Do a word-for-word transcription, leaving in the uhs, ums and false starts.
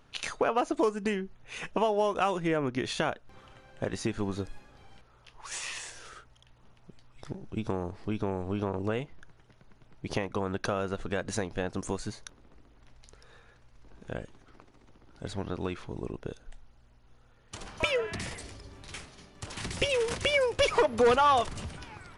What am I supposed to do? If I walk out here, I'm gonna get shot. I had to see if it was a. We gon' we gon' we gon' lay. We can't go in the cars. I forgot this ain't Phantom Forces. All right. I just wanted to lay for a little bit. Pew! Pew! Pew! Pew! I'm going off.